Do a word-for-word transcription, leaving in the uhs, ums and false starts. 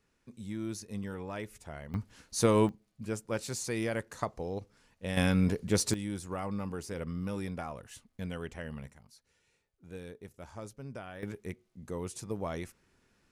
use in your lifetime. So just let's just say you had a couple, and just to use round numbers, they had a million dollars in their retirement accounts. The if the husband died, it goes to the wife.